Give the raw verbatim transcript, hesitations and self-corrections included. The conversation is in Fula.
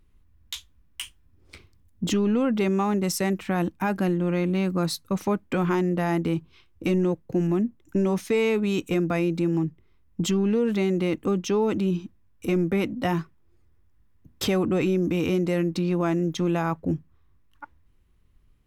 Julurde mawnde Central ha gallure Lagos ɗo fotto handade e nokku mun no feewi e mbaydi mun. Julurde nde ɗo jooɗi e mbeɗa kewɗo yimɓe e nder diwan julaku.